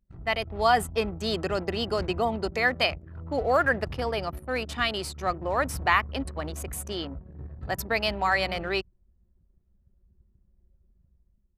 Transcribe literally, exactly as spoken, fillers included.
that it was indeed Rodrigo Digong Duterte who ordered the killing of three Chinese drug lords back in twenty sixteen. Let's bring in Marian Enrique.